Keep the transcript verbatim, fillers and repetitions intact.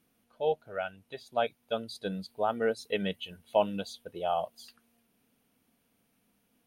Corcoran disliked Dunstan's glamorous image and fondness for the arts.